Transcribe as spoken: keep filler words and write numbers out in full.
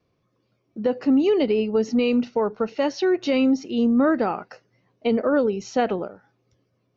The community was named for Professor James E. Murdoch, an early settler.